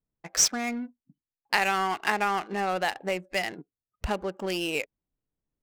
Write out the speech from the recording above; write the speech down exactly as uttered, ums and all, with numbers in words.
X ring? I don't I don't know that they've been publicly